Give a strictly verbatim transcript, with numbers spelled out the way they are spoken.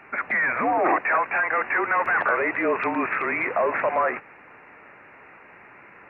Zulu, Hotel Tango two November. Radio Zulu three, Alpha Mike.